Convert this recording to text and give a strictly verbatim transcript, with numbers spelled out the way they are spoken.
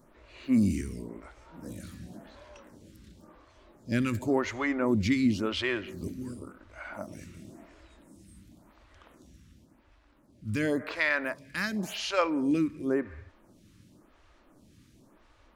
healed them. And of course, we know Jesus is the Word. Hallelujah. There can absolutely